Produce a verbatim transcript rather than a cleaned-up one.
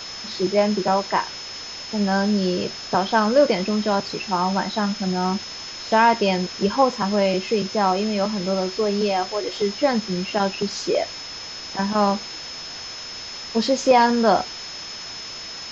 时间比较赶，可能你早上六点钟就要起床，晚上可能十二点以后才会睡觉，因为有很多的作业或者是卷子你需要去写。然后我是西安的。